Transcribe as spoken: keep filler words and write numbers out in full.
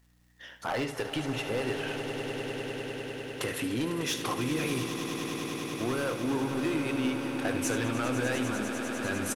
عايز تركيز مش قادر، كافيين مش طبيعي، و و هنسلم المغزى ايمن.